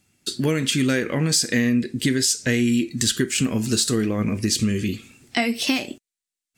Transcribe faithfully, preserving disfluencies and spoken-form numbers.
Why don't you lay it on us and give us a description of the storyline of this movie? Okay.